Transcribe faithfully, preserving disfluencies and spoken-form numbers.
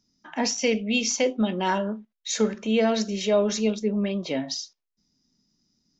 a ser bisetmanal, sortia els dijous i els diumenges.